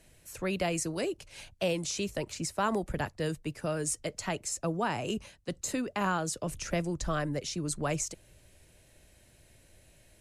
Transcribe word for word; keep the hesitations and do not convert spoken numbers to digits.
three days a week, and she thinks she's far more productive because it takes away the two hours of travel time that she was wasting.